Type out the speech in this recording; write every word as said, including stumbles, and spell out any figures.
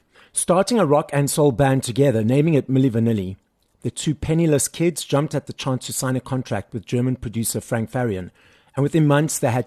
Starting a rock and soul band together, naming it Milli Vanilli, the two penniless kids jumped at the chance to sign a contract with German producer Frank Farian, and within months they had